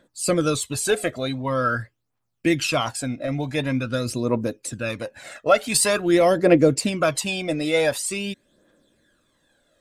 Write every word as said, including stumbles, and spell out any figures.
some of those specifically were big shocks, and, and we'll get into those a little bit today. But like you said, we are going to go team by team in the A F C.